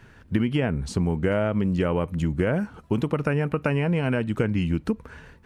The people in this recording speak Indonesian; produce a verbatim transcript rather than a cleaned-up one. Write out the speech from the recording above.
Demikian, semoga menjawab juga untuk pertanyaan-pertanyaan yang Anda ajukan di YouTube.